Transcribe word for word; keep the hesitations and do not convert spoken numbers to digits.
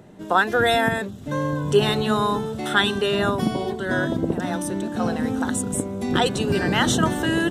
Bondurant, Daniel, Pinedale, Boulder, and I also do culinary classes. I do international food.